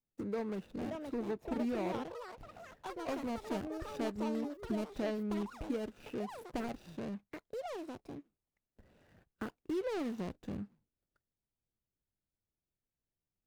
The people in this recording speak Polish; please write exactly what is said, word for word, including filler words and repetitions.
Domyślne słowo prior oznacza przodnik, naczelnik, pierwszy, starszy. A ile rzeczy? A ile rzeczy?